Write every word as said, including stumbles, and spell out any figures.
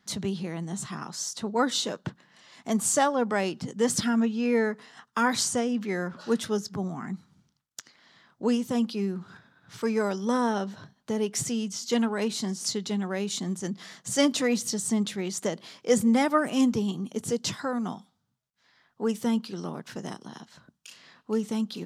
to be here in this house, to worship and celebrate this time of year our Savior, which was born. We thank you for your love that exceeds generations to generations and centuries to centuries, that is never ending. It's eternal. We thank you, Lord, for that love. We thank you